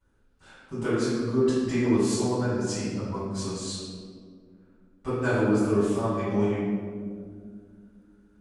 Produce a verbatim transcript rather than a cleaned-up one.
that there is a good deal of solemnity amongst us, but never was there a family more